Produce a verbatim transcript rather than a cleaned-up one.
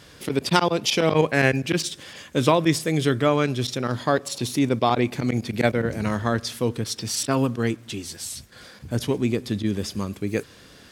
for the talent show, and just as all these things are going, just in our hearts to see the body coming together and our hearts focused to celebrate Jesus. That's what we get to do this month. We get